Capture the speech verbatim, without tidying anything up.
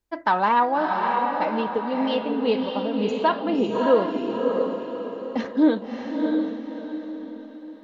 Chắc tào lao á, tại vì tự nhiên nghe tiếng Việt mà còn phải bị sub mới hiểu được.